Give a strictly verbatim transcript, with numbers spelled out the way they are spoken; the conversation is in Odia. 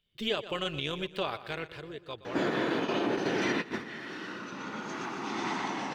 ଯଦି ଆପଣ ନିୟମିତ ଆକାର ଠାରୁ ଏକ ବଡ଼